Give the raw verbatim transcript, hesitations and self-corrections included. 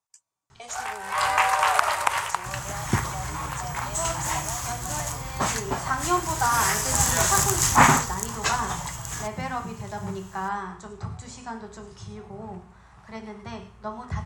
É o seguinte. 작년보다 알겠는데 하고 있는 난이도가 레벨업이 되다 보니까 좀 독주 시간도 좀 길고 그랬는데 너무 다